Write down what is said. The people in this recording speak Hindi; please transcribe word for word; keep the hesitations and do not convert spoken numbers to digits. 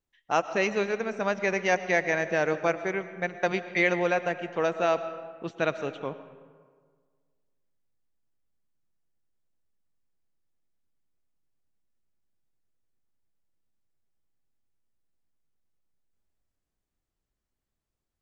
आप सही सोच रहे थे, मैं समझ गया था कि आप क्या कहना चाह रहे हो, पर फिर मैंने तभी पेड़ बोला ताकि थोड़ा सा आप उस तरफ सोचो।